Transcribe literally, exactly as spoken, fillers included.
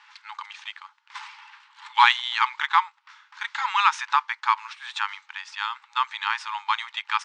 Nu că mi-e frică. Uai, am, cred că am, cred că am ăla setat pe cap, nu știu de ce am impresia. Dar în fine, hai să luăm banii, uite, ca